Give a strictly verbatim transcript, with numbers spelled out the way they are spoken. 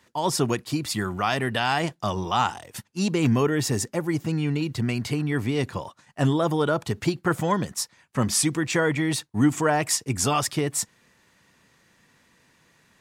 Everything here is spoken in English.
Also what keeps your ride or die alive. eBay Motors has everything you need to maintain your vehicle and level it up to peak performance. From superchargers, roof racks, exhaust kits.